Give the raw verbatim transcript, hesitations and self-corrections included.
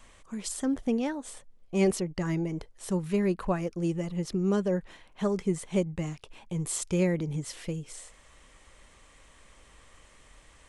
"Or something else," answered Diamond, so very quietly that his mother held his head back and stared in his face.